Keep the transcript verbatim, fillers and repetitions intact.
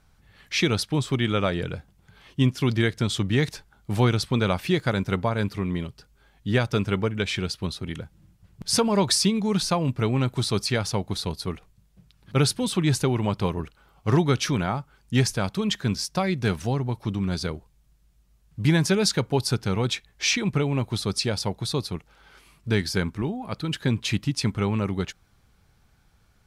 și răspunsurile la ele. Intru direct în subiect, voi răspunde la fiecare întrebare într-un minut. Iată întrebările și răspunsurile. Să mă rog singur sau împreună cu soția sau cu soțul? Răspunsul este următorul. Rugăciunea este atunci când stai de vorbă cu Dumnezeu. Bineînțeles că poți să te rogi și împreună cu soția sau cu soțul. De exemplu, atunci când citiți împreună rugăciune.